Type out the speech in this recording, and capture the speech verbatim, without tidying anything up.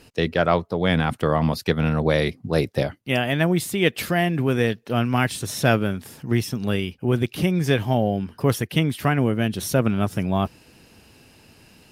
they got out the win after almost giving it away late there. Yeah, and then we see a trend with it on March the seventh recently with the Kings at home. Of course, the Kings trying to avenge a seven to nothing loss.